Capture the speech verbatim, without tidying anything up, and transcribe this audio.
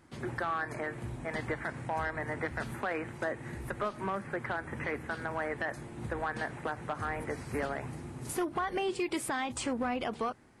gone is in a different form, in a different place, but the book mostly concentrates on the way that the one that's left behind is feeling. So what made you decide to write a book